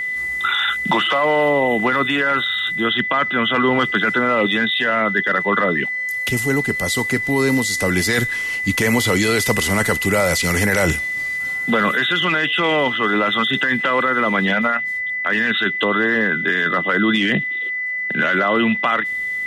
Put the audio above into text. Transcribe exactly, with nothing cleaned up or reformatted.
Gustavo, buenos días, Dios y patria, un saludo muy especial también a la audiencia de Caracol Radio. ¿Qué fue lo que pasó? ¿Qué podemos establecer y qué hemos sabido de esta persona capturada, señor general? Bueno, ese es un hecho sobre las once y treinta horas de la mañana, ahí en el sector de, de Rafael Uribe, al lado de un parque